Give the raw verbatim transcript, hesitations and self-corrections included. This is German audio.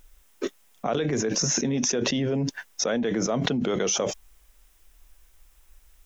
Alle Gesetzesinitiativen seien der gesamten Bürgerschaft